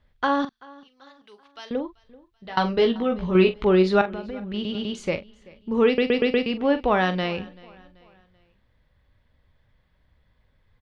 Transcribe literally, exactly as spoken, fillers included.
আহ, ইমান দুখ পালো। ডাম্বেলবোৰ ভৰিত পৰি যোৱাৰ বাবে বিষিছে। ভৰি দিবই পৰা নাই।